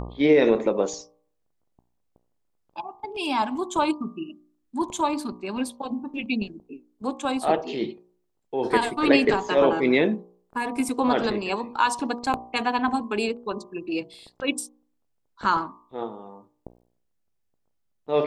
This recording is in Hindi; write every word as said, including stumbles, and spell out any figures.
ये है मतलब बस। ऐसा नहीं यार, वो चॉइस होती है। वो चॉइस होती है, वो रिस्पॉन्सिबिलिटी नहीं होती, वो चॉइस हाँ होती है। ठीक। ओके हर ठीक, कोई नहीं लाइक इट्स चाहता योर पढ़ाना। ओपिनियन। हर किसी को हाँ मतलब नहीं ठीक है, है। वो आज का बच्चा पैदा करना बहुत बड़ी रिस्पॉन्सिबिलिटी है। तो इट्स, हाँ। हाँ।